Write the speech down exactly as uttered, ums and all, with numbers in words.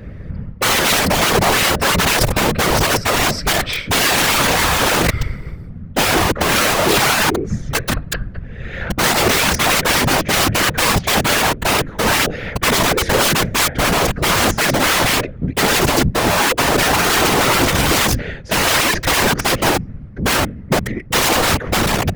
Sketch.